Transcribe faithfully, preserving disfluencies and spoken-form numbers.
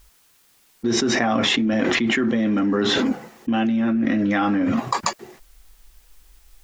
This is how she met future band members Manian and Yanu.